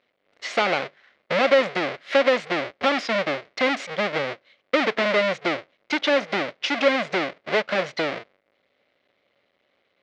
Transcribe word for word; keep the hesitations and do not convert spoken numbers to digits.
Salah, Mother's Day, Father's Day, Palm Sunday, Thanksgiving, Independence Day, Teachers' Day, Children's Day, Workers' Day.